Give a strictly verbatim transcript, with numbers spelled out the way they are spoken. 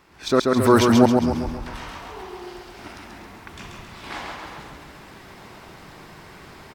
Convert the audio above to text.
Starting verse one.